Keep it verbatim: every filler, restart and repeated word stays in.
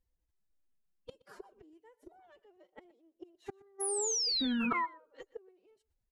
It could be. That's more like a, an internal. Um,